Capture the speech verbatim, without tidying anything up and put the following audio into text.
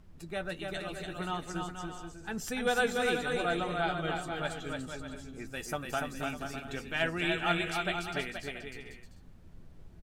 Together, you get lots of different answers and see where those lead. And what I love about emergency questions is they sometimes lead to very unexpected